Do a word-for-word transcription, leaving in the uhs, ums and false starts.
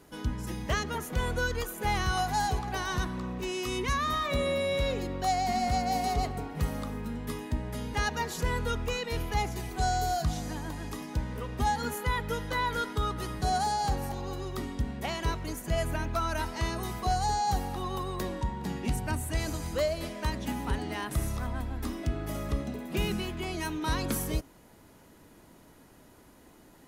Cê tá gostando de ser a outra, e aí, bê? Tá achando que me fez de trouxa, trocou o certo pelo duvidoso. Era a princesa, agora é o bobo. Está sendo feita de palhaça. Que vidinha mais sem...